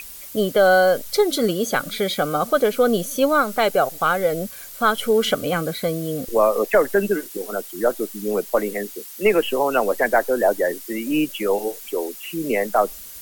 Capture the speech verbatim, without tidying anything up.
你的政治理想是什么，或者说你希望代表华人发出什么样的声音？我跳入政治的时候呢，主要就是因为 Pauline Hanson。那个时候呢，我相信大家都了解，是一九九七年到